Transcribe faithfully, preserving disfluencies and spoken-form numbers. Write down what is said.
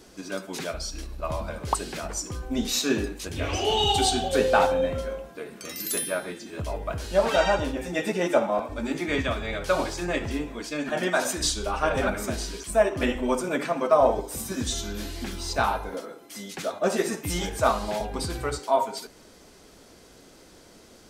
这是在副驾驶，然后还有正驾驶。你是正驾驶，就是最大的那个，对，等于是整架飞机的老板。你要不讲他年年纪年纪可以讲吗？我年纪可以讲，我那个，但我现在已经，我现在还没满四十啦，他还没满四十。在美国真的看不到四十以下的机长，而且是机长哦，不是 first officer。